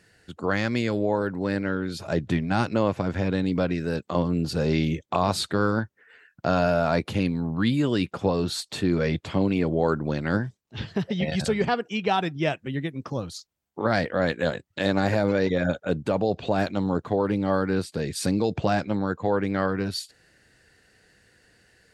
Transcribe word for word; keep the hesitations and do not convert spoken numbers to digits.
Grammy Award winners. I do not know if I've had anybody that owns a Oscar. Uh, I came really close to a Tony Award winner. you, and, so you haven't EGOTted yet, but you're getting close. Right, right, right. And I have a, a a double platinum recording artist, a single platinum recording artist.